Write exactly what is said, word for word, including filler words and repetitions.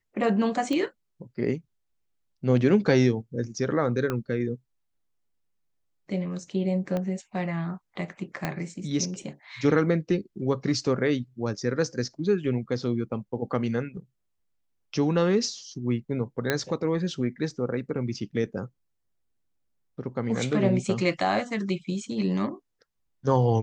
¿Pero nunca has ido? Ok. No, yo nunca he ido. El Cerro de la Bandera nunca he ido. Tenemos que ir entonces para practicar Y es que resistencia. yo realmente, o a Cristo Rey, o al Cerro de las Tres Cruces, yo nunca he subido tampoco caminando. Yo una vez subí, no, por esas cuatro veces subí Cristo Rey, pero en bicicleta, pero Uf, caminando pero en nunca. bicicleta debe ser difícil, ¿no? No,